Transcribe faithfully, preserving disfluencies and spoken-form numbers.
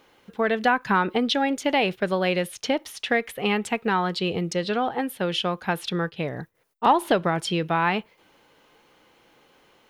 Supportive dot com and join today for the latest tips, tricks, and technology in digital and social customer care. Also brought to you by